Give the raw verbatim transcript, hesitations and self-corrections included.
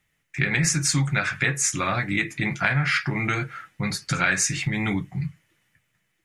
Der nächste Zug nach Wetzlar geht in einer Stunde und dreißig Minuten.